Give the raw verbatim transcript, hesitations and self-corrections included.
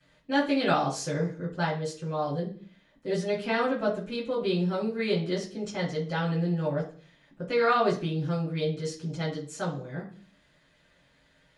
"Nothing at all, sir," replied Mister Malden. "There's an account about the people being hungry and discontented down in the north, but they are always being hungry and discontented somewhere."